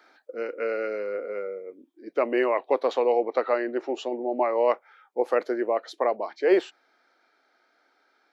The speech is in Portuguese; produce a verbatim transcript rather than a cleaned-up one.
É, é, e também a cotação do arroba está caindo em função de uma maior oferta de vacas para abate. É isso.